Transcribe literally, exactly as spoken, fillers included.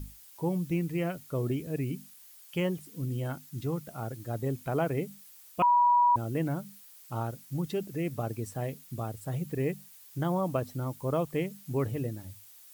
ᱠᱚᱢ ᱫᱤᱱ ᱨᱮᱭᱟᱜ ᱠᱟᱹᱣᱰᱤ ᱟᱹᱨᱤ ᱠᱮᱞᱥ ᱩᱱᱤᱭᱟᱜ ᱡᱳᱴ ᱟᱨ ᱜᱟᱫᱮᱞ ᱛᱟᱞᱟᱨᱮ ᱵᱮᱱᱟᱣ ᱞᱮᱱᱟ ᱟᱨ ᱢᱩᱪᱟᱹᱫ ᱨᱮ ᱵᱟᱨᱜᱮᱥᱟᱭ ᱵᱟᱨ ᱥᱟᱹᱦᱤᱛ ᱨᱮ ᱱᱟᱣᱟ ᱵᱟᱪᱷᱱᱟᱣ ᱠᱚᱨᱟᱣ ᱛᱮ ᱵᱚᱲᱦᱮ ᱞᱮᱱᱟᱭ ᱾